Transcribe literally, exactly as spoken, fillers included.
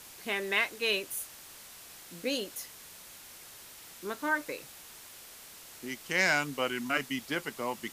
can Matt Gaetz beat McCarthy? He can, but it might be difficult because